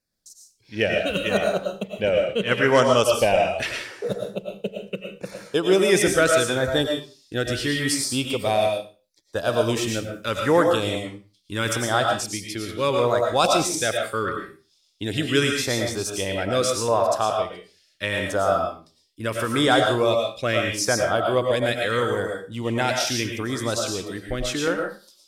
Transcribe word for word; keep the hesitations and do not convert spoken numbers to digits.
Yeah, yeah. No, everyone must bow. It really is impressive, and I think, you know, to hear you speak about the evolution of, of your game, you know, it's something I can speak to as well. But like watching Steph Curry, you know, he really changed this game. I know it's a little off topic, and um, you know, for me, I grew up playing center. I grew up right in that era where you were not shooting threes unless you were a three-point shooter.